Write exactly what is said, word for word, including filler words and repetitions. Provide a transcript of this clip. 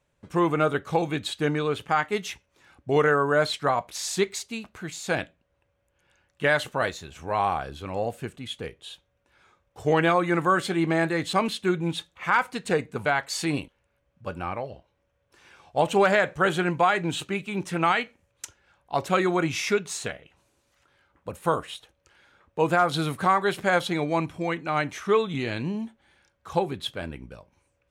Approve another COVID stimulus package. Border arrests drop sixty percent. Gas prices rise in all fifty states. Cornell University mandates some students have to take the vaccine, but not all. Also ahead, President Biden speaking tonight. I'll tell you what he should say. But first, both houses of Congress passing a one point nine trillion dollars COVID spending bill.